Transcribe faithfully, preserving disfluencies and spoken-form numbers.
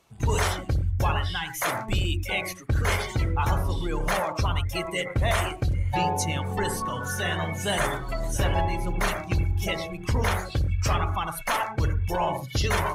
Pushing, while it's nice and big, extra cushion. I hustle real hard trying to get that pay. V-Town, Frisco, San Jose. Seven days a week, you can catch me cruising. Trying to find a spot where the bras are chilling.